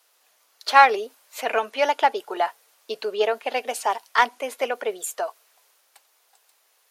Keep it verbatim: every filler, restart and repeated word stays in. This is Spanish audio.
Charlie se rompió la clavícula y tuvieron que regresar antes de lo previsto.